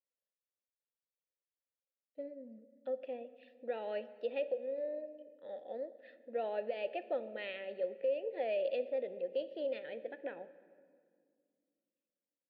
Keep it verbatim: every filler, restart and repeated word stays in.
Ừm, ô kê. Rồi, chị thấy cũng ổn. Rồi về cái phần mà dự kiến thì em sẽ định dự kiến khi nào em sẽ bắt đầu?